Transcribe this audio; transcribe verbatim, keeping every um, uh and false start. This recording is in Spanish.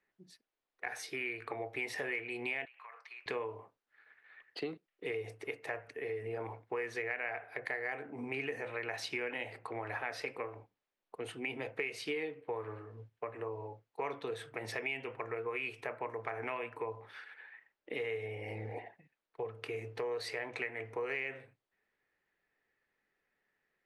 así como piensa de lineal y cortito, Sí, eh, está, eh, digamos, puede llegar a, a cagar miles de relaciones como las hace con, con su misma especie por, por lo corto de su pensamiento, por lo egoísta, por lo paranoico, eh, porque todo se ancla en el poder.